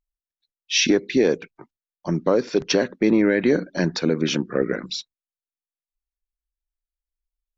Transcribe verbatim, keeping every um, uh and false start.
She appeared on both the Jack Benny radio and television programs.